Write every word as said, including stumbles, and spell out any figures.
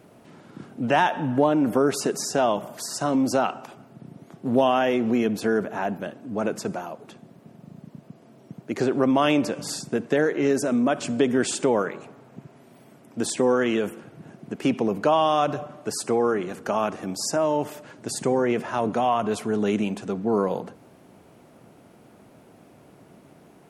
That one verse itself sums up why we observe Advent, what it's about. Because it reminds us that there is a much bigger story. The story of the people of God, the story of God himself, the story of how God is relating to the world.